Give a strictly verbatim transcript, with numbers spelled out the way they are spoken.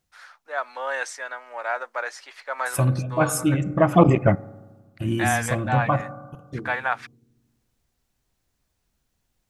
A mãe, assim, a namorada, parece que fica mais Só não tem gostoso, né? paciência para fazer, cara. É Isso, só não tem verdade. paciência. Ficar ali na